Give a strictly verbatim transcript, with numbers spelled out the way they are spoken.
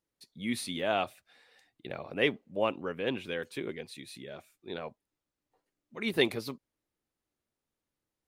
U C F, you know, and they want revenge there too against U C F. You know, what do you think? Because